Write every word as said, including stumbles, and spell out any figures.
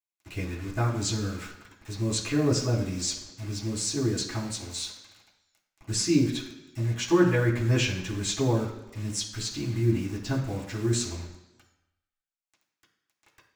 without reserve, his most careless levities and his most serious counsels. Received an extraordinary commission to restore in its pristine beauty the Temple of Jerusalem.